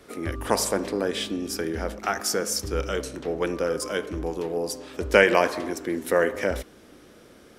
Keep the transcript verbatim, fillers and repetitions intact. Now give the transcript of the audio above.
Looking at cross ventilation, so you have access to openable windows, openable doors. The daylighting has been very careful.